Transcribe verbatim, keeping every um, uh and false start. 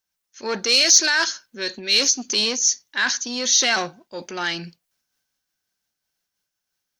Foar deaslach wurdt meastentiids acht jier sel oplein.